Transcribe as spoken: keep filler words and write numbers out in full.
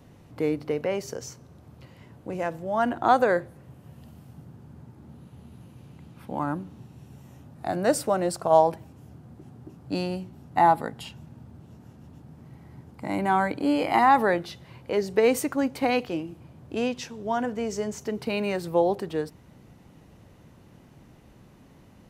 day-to-day basis. We have one other form, and this one is called E average. Okay, now our E average is basically taking each one of these instantaneous voltages